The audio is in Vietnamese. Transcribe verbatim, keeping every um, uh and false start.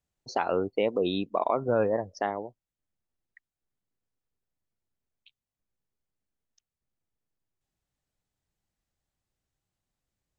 sợ sẽ bị bỏ rơi ở đằng sau á.